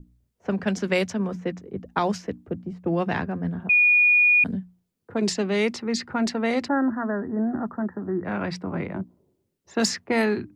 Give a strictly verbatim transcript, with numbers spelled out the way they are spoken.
som konservator må sætte et afsæt på de store værker, man har haft. Konservator, hvis konservatoren har været inde og konservere og restaurere, så skal